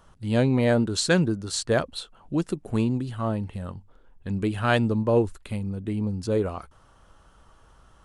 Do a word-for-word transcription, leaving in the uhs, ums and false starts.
The young man descended the steps with the queen behind him, and behind them both came the demon Zadok.